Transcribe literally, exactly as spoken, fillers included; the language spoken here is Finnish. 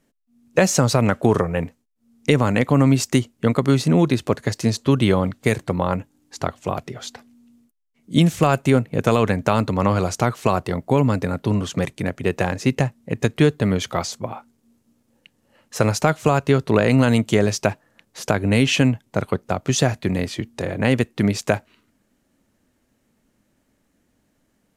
Tässä on Sanna Kurronen, Evan ekonomisti, jonka pyysin uutispodcastin studioon kertomaan stagflaatiosta. Inflaation ja talouden taantuman ohella stagflaation kolmantena tunnusmerkkinä pidetään sitä, että työttömyys kasvaa. Sana stagflaatio tulee englannin kielestä. Stagnation tarkoittaa pysähtyneisyyttä ja näivettymistä.